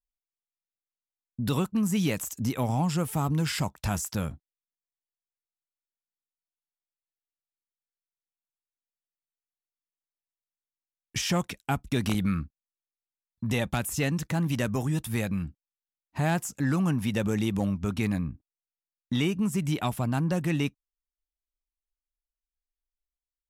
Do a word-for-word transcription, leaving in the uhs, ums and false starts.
Drücken Sie jetzt die orangefarbene Schock-Taste. Schock abgegeben. Der Patient kann wieder berührt werden. Herz-Lungen-Wiederbelebung beginnen. Legen Sie die aufeinandergelegten